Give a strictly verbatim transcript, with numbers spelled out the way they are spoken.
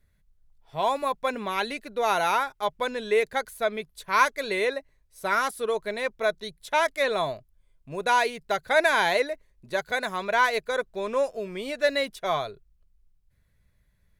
हम अपन मालिक द्वारा अपन लेखक समीक्षाक लेल साँस रोकने प्रतीक्षा केलहुँ, मुदा ई तखन आयल जखन हमरा एकर कोनो उमेद नहि छल।